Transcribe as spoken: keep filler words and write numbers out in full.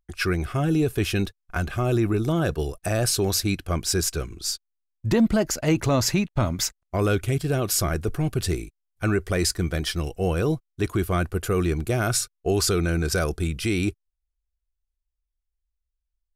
manufacturing highly efficient and highly reliable air source heat pump systems. Dimplex A-class heat pumps are located outside the property and replace conventional oil, liquefied petroleum gas, also known as L P G,